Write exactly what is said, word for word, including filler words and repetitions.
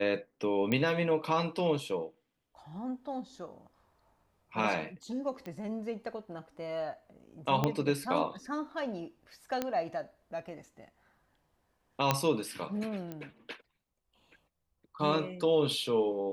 えっと、南の広東省。広東省。私、はい。中国って全然行ったことなくて、あ、全然っていうか、本当です上か？上海にふつかぐらいいただけですね。あ、そうですか。うん。へ広え。東省